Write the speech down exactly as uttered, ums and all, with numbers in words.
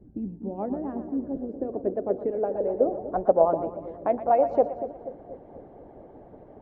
ఈ బార్డర్ యాస్టీస్గా చూస్తే ఒక పెద్ద పట్టు చీర లాగా లేదు, అంత బాగుంది. అండ్ ప్రైస్ చెప్